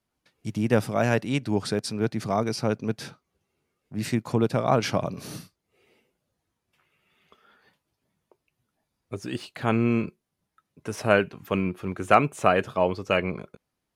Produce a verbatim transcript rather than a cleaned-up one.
Idee der Freiheit eh durchsetzen wird. Die Frage ist halt mit wie viel Kollateralschaden. Also ich kann das halt von, von Gesamtzeitraum sozusagen